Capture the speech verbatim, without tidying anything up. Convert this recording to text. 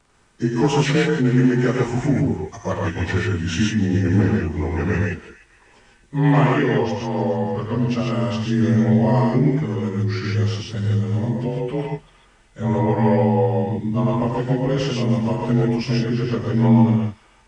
E cosa c'è nell'immediato futuro, a parte i concerti di Sidney e Melbourne, ovviamente? Ma io sto per cominciare a scrivere un nuovo album che dovrebbe uscire a settembre del novantotto. È un lavoro da una parte complesso e da una parte molto semplice perché non